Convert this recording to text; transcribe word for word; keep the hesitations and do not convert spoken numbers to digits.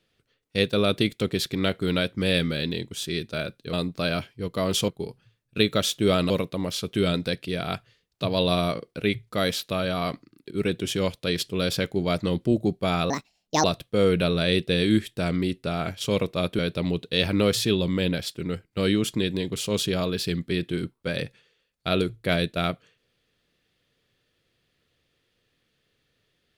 heitellään TikTokissakin näkyy näitä meemejä niin kuin siitä, että työnantaja, joka on soku rikas työn ortamassa työntekijää, tavallaan rikkaista ja yritysjohtajista tulee se kuva, että ne on puku päällä, jalat pöydällä, ei tee yhtään mitään, sortaa työtä, mutta eihän ne olisi silloin menestynyt. Ne on just niitä niin kuin sosiaalisimpia tyyppejä, älykkäitä.